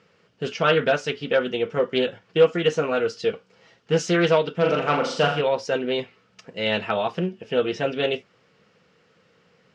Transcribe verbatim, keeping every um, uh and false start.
Just try your best to keep everything appropriate. Feel free to send letters too. This series all depends on how much stuff you all send me and how often. If nobody sends me anything,